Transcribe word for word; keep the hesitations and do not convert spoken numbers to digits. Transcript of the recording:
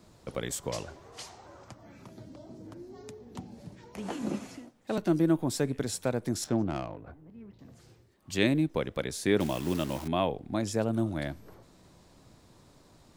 para a escola. Ela também não consegue prestar atenção na aula. Jenny pode parecer uma aluna normal, mas ela não é.